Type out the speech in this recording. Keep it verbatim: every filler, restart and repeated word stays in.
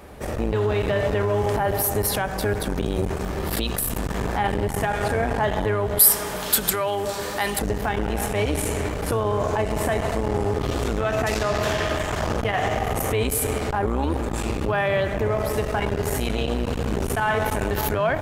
in the way that the rope helps the structure to be fixed, and the structure helps the ropes to draw and to define this space. So I decided to, to do a kind of yeah, space, a room, where the ropes define the ceiling, the sides, and the floor.